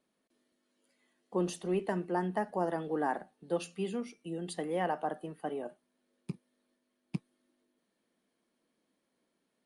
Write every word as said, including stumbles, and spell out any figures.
Construït en planta quadrangular, dos pisos i un celler a la part inferior.